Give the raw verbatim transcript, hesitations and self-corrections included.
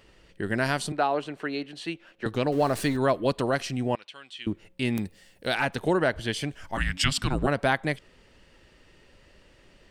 You're going to have some dollars in free agency. You're going to want to figure out what direction you want to turn to in uh, at the quarterback position. Are you just going to run it back next